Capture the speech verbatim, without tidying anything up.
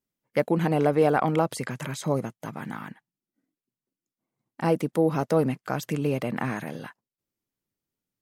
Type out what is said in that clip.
ja kun hänellä vielä on lapsikatras hoivattavanaan. Äiti puuhaa toimekkaasti lieden äärellä.